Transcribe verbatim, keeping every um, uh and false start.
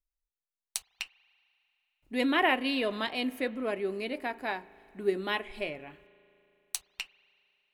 Dwe mar ariyo ma en Februari ong'ere kaka dwe mar hera.